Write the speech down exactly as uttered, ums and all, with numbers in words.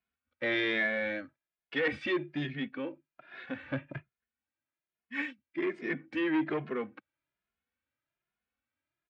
Eh, ¿qué científico? ¿Qué científico propuso?